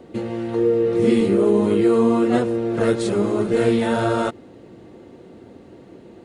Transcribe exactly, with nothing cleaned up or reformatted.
धियो यो न प्रचोदयात्।